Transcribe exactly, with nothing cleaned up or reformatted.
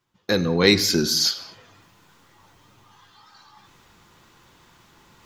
An oasis.